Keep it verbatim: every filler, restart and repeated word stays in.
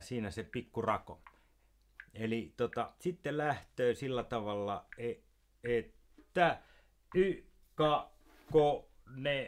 Siinä se pikkurako. Eli tota, sitten lähtee sillä tavalla, että y, ka, ko, ne,